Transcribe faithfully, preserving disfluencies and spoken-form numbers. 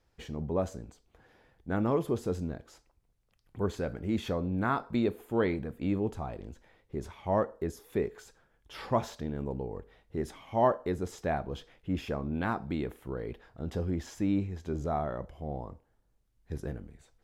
blessings. Now notice what it says next. Verse seven, he shall not be afraid of evil tidings. His heart is fixed, trusting in the Lord. His heart is established. He shall not be afraid until he see his desire upon his enemies.